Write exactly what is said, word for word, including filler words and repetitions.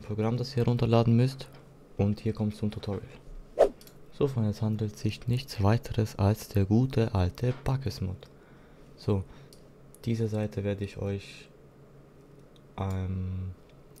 Programm, das ihr herunterladen müsst, und hier kommt es zum Tutorial. So, Freunde, es handelt sich nichts weiteres als der gute alte Buckets-Mod. So, diese Seite werde ich euch ähm,